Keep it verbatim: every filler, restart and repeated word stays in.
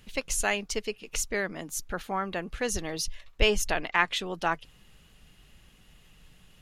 scientific experiments performed on prisoners based on actual documents.